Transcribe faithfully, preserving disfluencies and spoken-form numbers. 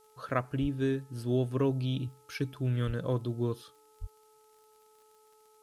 chrapliwy, złowrogi, przytłumiony odgłos.